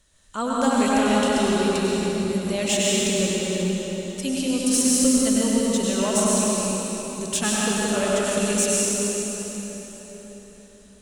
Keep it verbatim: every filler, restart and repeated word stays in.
Auda returned to the waiting, and there she waited again, thinking of the simple and noble generosity, the tranquil courage of Felicia.